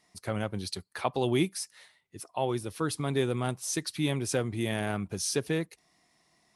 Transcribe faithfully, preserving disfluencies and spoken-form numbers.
coming up in just a couple of weeks. It's always the first Monday of the month, six p.m. to seven p.m. Pacific.